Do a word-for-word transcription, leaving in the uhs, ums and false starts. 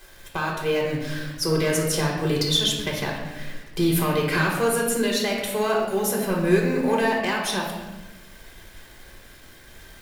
gespart werden, so der sozialpolitische Sprecher. Die V D K-Vorsitzende schlägt vor, große Vermögen oder Erbschaften